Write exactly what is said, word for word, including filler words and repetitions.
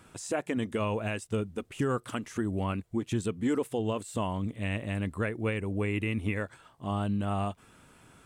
a second ago as the, the pure country one, which is a beautiful love song and, and a great way to wade in here on uh,